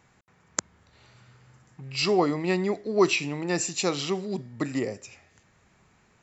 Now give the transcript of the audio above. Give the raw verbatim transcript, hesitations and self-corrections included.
джой у меня не очень у меня сейчас живут блядь